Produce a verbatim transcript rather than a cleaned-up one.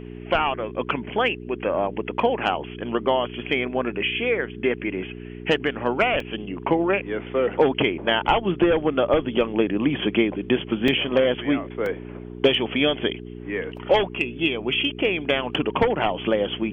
filed a, a complaint with the uh, with the courthouse in regards to saying one of the sheriff's deputies had been harassing you, correct? Yes, sir. Okay, now I was there when the other young lady, Lisa, gave the disposition last week. That's your fiance? Yes. Okay, yeah. Well, she came down to the courthouse last week.